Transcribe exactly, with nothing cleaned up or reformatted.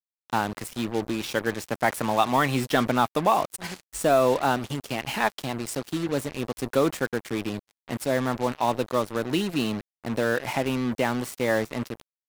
Um, because he will be, sugar just affects him a lot more, and he's jumping off the walls. So um, he can't have candy, so he wasn't able to go trick-or-treating. And so I remember when all the girls were leaving, and they're heading down the stairs into